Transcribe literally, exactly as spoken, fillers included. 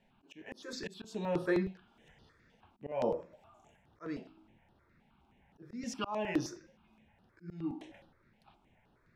it's just it's just another thing, bro. I mean, these guys who